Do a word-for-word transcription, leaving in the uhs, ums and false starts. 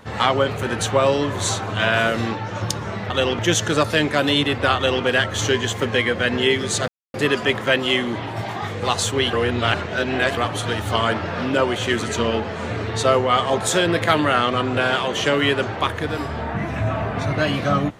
I went for the twelves, um, a little just because I think I needed that little bit extra just for bigger venues. I did a big venue last week in that, and they're absolutely fine, no issues at all. So uh, I'll turn the camera on and uh, I'll show you the back of them. So there you go.